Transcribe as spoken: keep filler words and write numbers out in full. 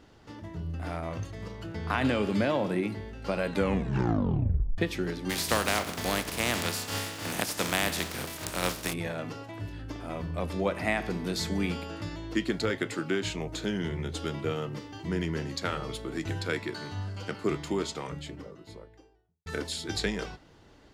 Uh, I know the melody, but I don't know. Picture is we start out with blank canvas, and that's the magic of, of the um, uh, of what happened this week. He can take a traditional tune that's been done many, many times, but he can take it and, and put a twist on it. You know, it's like it's it's him.